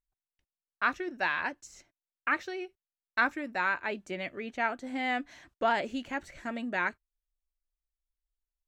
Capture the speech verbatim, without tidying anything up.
after that, actually, after that, I didn't reach out to him, but he kept coming back